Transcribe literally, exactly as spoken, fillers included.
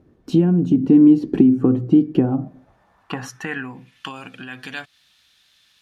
Tiam ĝi temis pri fortika kastelo por la grafo.